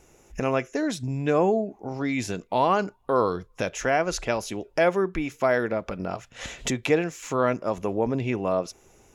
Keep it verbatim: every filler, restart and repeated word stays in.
And I'm like, there's no reason on earth that Travis Kelce will ever be fired up enough to get in front of the woman he loves